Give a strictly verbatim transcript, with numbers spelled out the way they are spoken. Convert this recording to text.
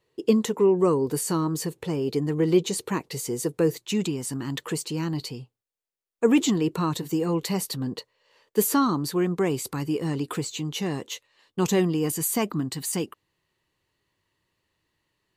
The integral role the Psalms have played in the religious practices of both Judaism and Christianity. Originally part of the Old Testament, the Psalms were embraced by the early Christian Church, not only as a segment of sacred